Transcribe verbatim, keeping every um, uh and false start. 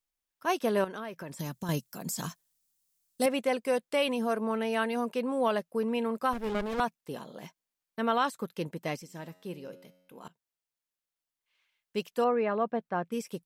Kaikelle on aikansa ja paikkansa. Levitelkööt teinihormonejaan johonkin muualle kuin minun kahvilani lattialle. Nämä laskutkin pitäisi saada kirjoitettua. Victoria lopettaa tiski